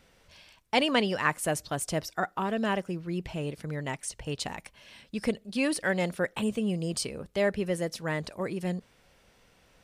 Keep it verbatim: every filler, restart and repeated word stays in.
Any money you access plus tips are automatically repaid from your next paycheck. You can use EarnIn for anything you need to, therapy visits, rent, or even